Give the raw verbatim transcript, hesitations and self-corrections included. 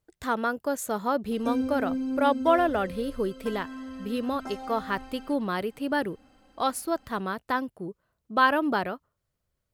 ଅଶ୍ୱତ୍ଥାମାଙ୍କ ସହ ଭୀମଙ୍କର ପ୍ରବଳ ଲଢ଼େଇ ହୋଇଥିଲା । ଭୀମ ଏକ ହାତୀକୁ ମାରିଥିବାରୁ ଅଶ୍ୱତ୍ଥାମା ତାଙ୍କୁ ବାରମ୍ବାର